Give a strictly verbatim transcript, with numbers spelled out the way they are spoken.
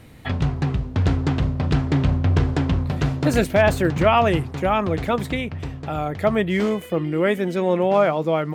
This is Pastor Jolly John Lekumsky, uh, coming to you from New Athens, Illinois, although I'm